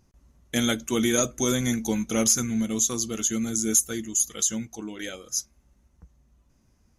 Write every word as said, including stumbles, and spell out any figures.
En la actualidad pueden encontrarse numerosas versiones de esta ilustración coloreadas.